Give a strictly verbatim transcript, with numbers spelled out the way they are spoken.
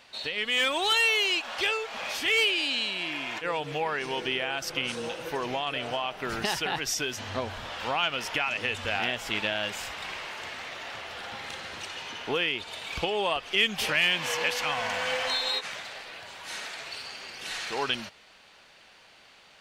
Damian Lee, Gucci! Daryl Morey will be asking for Lonnie Walker's services. Oh, Rima's got to hit that. Yes, he does. Lee, pull up in transition. Jordan.